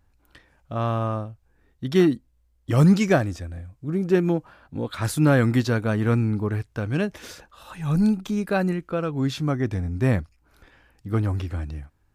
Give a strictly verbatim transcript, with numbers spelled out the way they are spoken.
아, 이게 연기가 아니잖아요. 우리 이제 뭐, 뭐 가수나 연기자가 이런 거를 했다면은 어, 연기가 아닐까라고 의심하게 되는데 이건 연기가 아니에요.